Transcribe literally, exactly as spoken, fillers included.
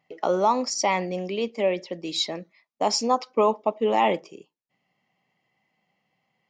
a long-standing literary tradition does not prove popularity.